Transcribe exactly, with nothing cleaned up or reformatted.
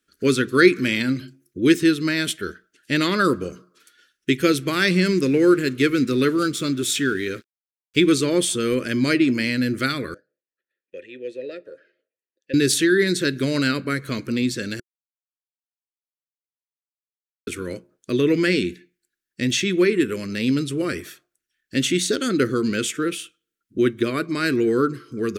was a great man with his master, and honorable, because by him the Lord had given deliverance unto Syria. He was also a mighty man in valor, but he was a leper. And the Syrians had gone out by companies and Israel a little maid, and she waited on Naaman's wife. And she said unto her mistress, Would God my Lord were the